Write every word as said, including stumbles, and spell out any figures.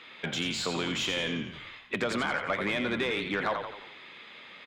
G solution. It doesn't matter. Like at the end of the day, you're helping.